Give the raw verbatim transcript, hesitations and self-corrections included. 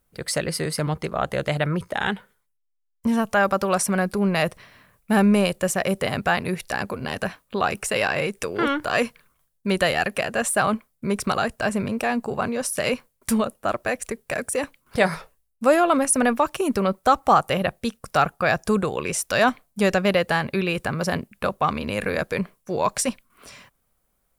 merkityksellisyys ja motivaatio tehdä mitään. Ja saattaa jopa tulla sellainen tunne, että mä en mene tässä eteenpäin yhtään, kun näitä likeseja ei tule mm. tai mitä järkeä tässä on. Miksi mä laittaisin minkään kuvan, jos se ei tuo tarpeeksi tykkäyksiä. Joo. Voi olla myös sellainen vakiintunut tapa tehdä pikkutarkkoja to-do-listoja, joita vedetään yli tämmöisen dopamiiniryöpyn vuoksi.